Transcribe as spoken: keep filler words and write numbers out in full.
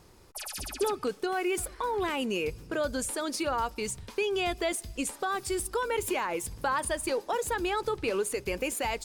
Locutores Online. Produção de offs, vinhetas, spots comerciais. Faça seu orçamento pelo setenta e sete